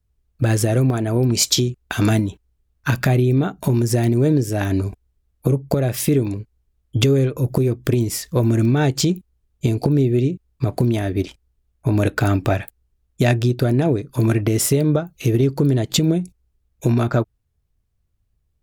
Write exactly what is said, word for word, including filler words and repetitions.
bazaara omwana w'omwishiki Amani. Akariima omuzaani w'emizaano orikukora firimu Joel Okuyo Prince omuri Maachi enkumi ibiri makumi abiri omuri Kampala. Yagiitwa nawe omuri Desemba ebiri ikumi na kimwe omwaka